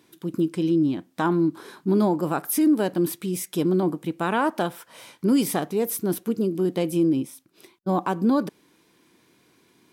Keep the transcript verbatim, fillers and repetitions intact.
спутник или нет. Там много вакцин в этом списке, много препаратов, ну и, соответственно, спутник будет один из. Но одно